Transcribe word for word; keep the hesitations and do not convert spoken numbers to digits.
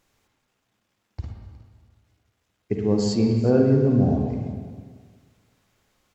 It was seen early in the morning.